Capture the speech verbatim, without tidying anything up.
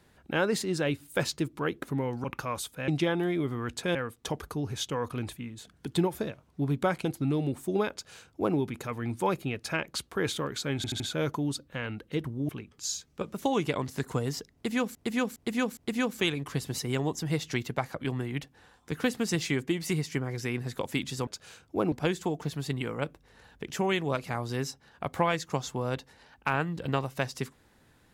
Now, this is a festive break from our Rodcast Fair in January with a return of topical historical interviews. But do not fear, we'll be back into the normal format when we'll be covering Viking attacks, prehistoric stones and circles, and Edward fleets. But before we get onto the quiz, if you're if you're if you're if you're feeling Christmassy and want some history to back up your mood, the Christmas issue of B B C History magazine has got features on when post-war Christmas in Europe, Victorian workhouses, a prize crossword, and another festive.